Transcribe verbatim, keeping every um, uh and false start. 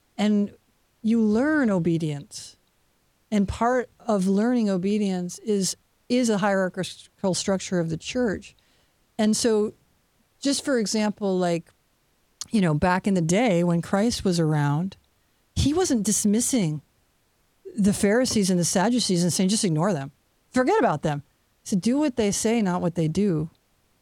And you learn obedience. And part of learning obedience is is a hierarchical structure of the church. And so just for example, like, you know, back in the day when Christ was around, he wasn't dismissing the Pharisees and the Sadducees and saying, just ignore them. Forget about them. He said, do what they say, not what they do.